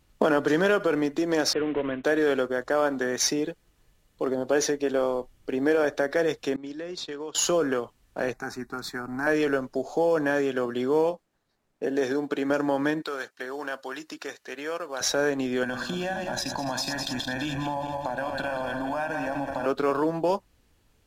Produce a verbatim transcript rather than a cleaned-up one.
Bueno, primero permitime hacer un comentario de lo que acaban de decir, porque me parece que lo primero a destacar es que Milei llegó solo a esta situación. Nadie lo empujó, nadie lo obligó. Él desde un primer momento desplegó una política exterior basada en ideología, así como hacía el kirchnerismo para otro lugar, digamos, para otro rumbo.